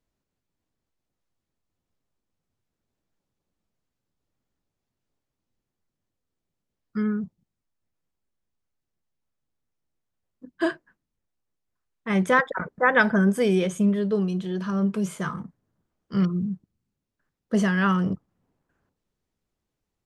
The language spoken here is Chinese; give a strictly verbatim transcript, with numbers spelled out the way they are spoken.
嗯，哎，家长家长可能自己也心知肚明，只是他们不想，嗯，不想让。